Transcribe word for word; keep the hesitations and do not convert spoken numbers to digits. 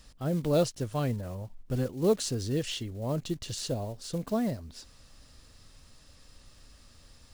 I'm blessed if I know, but it looks as if she wanted to sell some clams.